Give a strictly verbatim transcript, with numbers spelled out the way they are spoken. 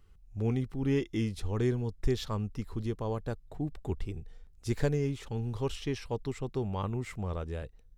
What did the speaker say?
মণিপুরে এই ঝড়ের মধ্যে শান্তি খুঁজে পাওয়াটা খুব কঠিন, যেখানে এই সংঘর্ষে শত শত মানুষ মারা যায়।